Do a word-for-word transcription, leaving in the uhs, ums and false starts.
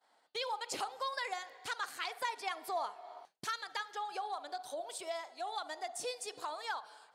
比我们成功的人，他们还在这样做。他们当中有我们的同学，有我们的亲戚朋友，